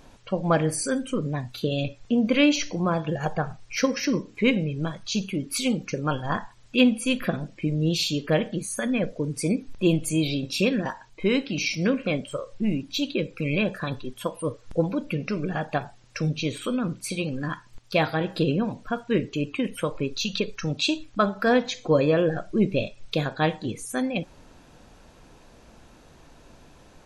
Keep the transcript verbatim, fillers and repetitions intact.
Tokmar Santu Nanke, Indresh Kumar Latang, Chokshu Pumima Chitu Trim Tremala, Denzi Kang Pumi Shikar Isane Kunzin, Denzi Rinchela, Pöki Shnulenzo, Yu Chike Punle Kanki Tsokso, Kombutundu Latang, Tungji Sunam Tsiringla, Kyakar Keyong, Pakbu Detu Tsope Chike Tungchi, Bankaj Goyala Ube, Kyakar Isane.